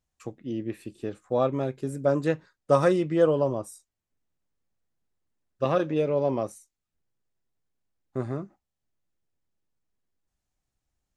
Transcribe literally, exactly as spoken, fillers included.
Çok iyi bir fikir. Fuar merkezi bence daha iyi bir yer olamaz. Daha iyi bir yer olamaz. Hı hı.